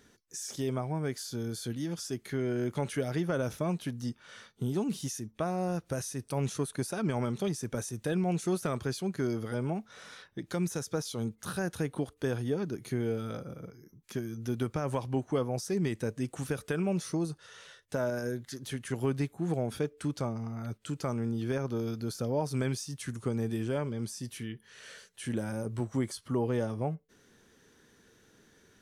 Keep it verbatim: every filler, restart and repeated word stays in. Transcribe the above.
Ce qui est marrant avec ce, ce livre, c'est que quand tu arrives à la fin, tu te dis, dis donc, il s'est pas passé tant de choses que ça, mais en même temps, il s'est passé tellement de choses, t'as l'impression que vraiment, comme ça se passe sur une très très courte période, que, euh, que de, de pas avoir beaucoup avancé, mais t'as découvert tellement de choses, t'as, tu, tu redécouvres en fait tout un, tout un univers de, de Star Wars, même si tu le connais déjà, même si tu, tu l'as beaucoup exploré avant.